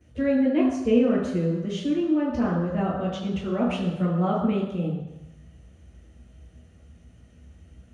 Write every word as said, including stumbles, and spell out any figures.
During the next day or two, the shooting went on without much interruption from lovemaking.